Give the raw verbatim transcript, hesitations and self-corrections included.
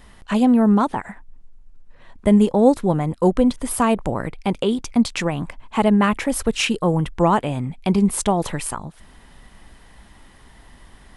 I am your mother." Then the old woman opened the sideboard and ate and drank, had a mattress which she owned brought in, and installed herself.